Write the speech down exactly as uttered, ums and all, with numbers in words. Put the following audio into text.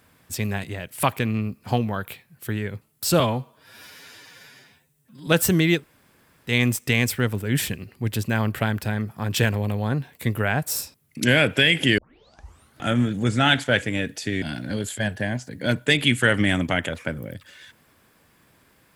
Seen that yet. Fucking homework for you. So let's immediately Dan's Dance Revolution, which is now in primetime on Channel one oh one. Congrats. Yeah, thank you. I was not expecting it to. Uh, it was fantastic. Uh, thank you for having me on the podcast, by the way.